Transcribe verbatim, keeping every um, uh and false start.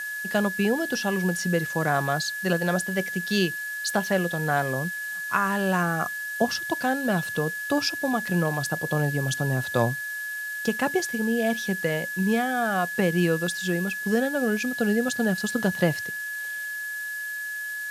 ικανοποιούμε τους άλλους με τη συμπεριφορά μας, δηλαδή να είμαστε δεκτικοί στα θέλω των άλλων, αλλά όσο το κάνουμε αυτό, τόσο απομακρυνόμαστε από τον ίδιο μας τον εαυτό. Και κάποια στιγμή έρχεται μια περίοδο στη ζωή μας που δεν αναγνωρίζουμε τον ίδιο μας τον εαυτό στον καθρέφτη.